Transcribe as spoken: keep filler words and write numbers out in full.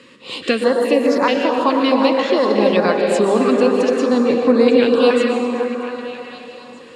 Da setzt er sich einfach von mir weg hier in der Redaktion und setzt sich zu dem Kollegen Andreas